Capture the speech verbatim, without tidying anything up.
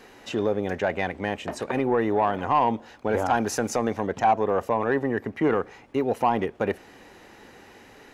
So you're living in a gigantic mansion, so anywhere you are in the home, when yeah. it's time to send something from a tablet or a phone or even your computer, it will find it. But if